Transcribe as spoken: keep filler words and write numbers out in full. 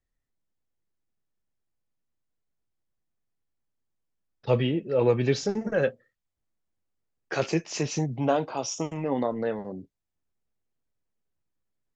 Tabii alabilirsin de kaset sesinden kastın ne, onu anlayamadım.